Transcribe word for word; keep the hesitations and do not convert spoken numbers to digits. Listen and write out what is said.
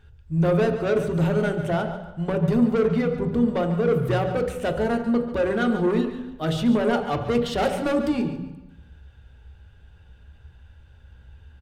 नव्या कर सुधारणांचा मध्यमवर्गीय कुटुंबांवर व्यापक सकारात्मक परिणाम होईल अशी मला अपेक्षाच नव्हती.